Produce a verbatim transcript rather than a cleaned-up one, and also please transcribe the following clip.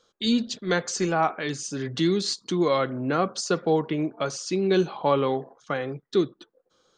Each maxilla is reduced to a nub supporting a single hollow fang tooth.